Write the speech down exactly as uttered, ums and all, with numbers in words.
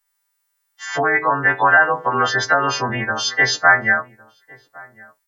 Fue condecorado por los Estados Unidos, España,